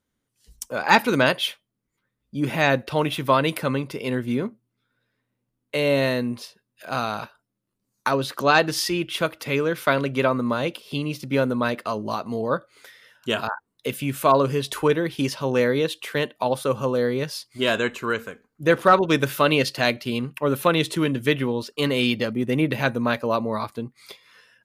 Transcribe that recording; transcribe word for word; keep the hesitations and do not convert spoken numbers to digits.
uh, after the match, you had Tony Schiavone coming to interview, and uh, I was glad to see Chuck Taylor finally get on the mic. He needs to be on the mic a lot more. Yeah. Uh, if you follow his Twitter, he's hilarious. Trent, also hilarious. Yeah, they're terrific. They're probably the funniest tag team, or the funniest two individuals in A E W. They need to have the mic a lot more often.